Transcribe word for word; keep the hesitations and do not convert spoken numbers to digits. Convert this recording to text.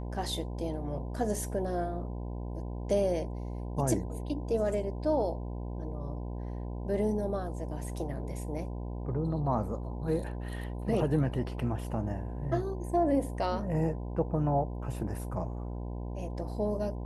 歌手っていうのも数少なくって、はい、一番好きって言われるとあのブルーノ・マーズが好きなんですね。ブルーノ・マーズ、え、はい、初めて聞きましたね。あ、そうですか。えー、どこの歌手ですか？えっと邦楽